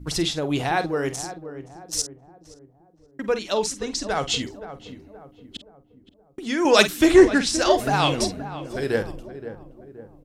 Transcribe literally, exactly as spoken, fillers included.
conversation that we had where it's everybody else thinks about you. You, like, figure yourself out. Say that.